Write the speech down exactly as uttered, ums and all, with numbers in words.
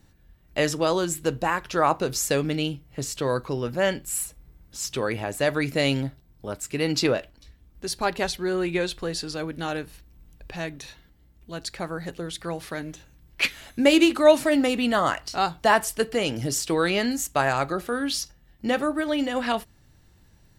as well as the backdrop of so many historical events. Story has everything. Let's get into it. This podcast really goes places I would not have pegged. Let's cover Hitler's girlfriend. Maybe girlfriend, maybe not. Ah. That's the thing. Historians, biographers, never really know how